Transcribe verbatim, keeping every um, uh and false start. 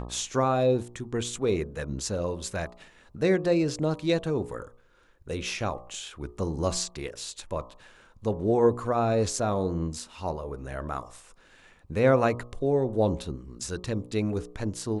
strive to persuade themselves that their day is not yet over. They shout with the lustiest, but the war cry sounds hollow in their mouth. They are like poor wantons attempting with pencil